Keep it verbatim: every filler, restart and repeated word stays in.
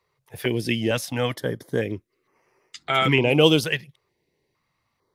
If it was a yes, no type thing. Um, I mean, I know there's a,